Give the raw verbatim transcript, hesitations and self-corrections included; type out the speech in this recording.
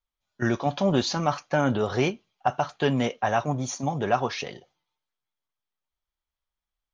Le canton de Saint-Martin-de-Ré appartenait à l'arrondissement de La Rochelle.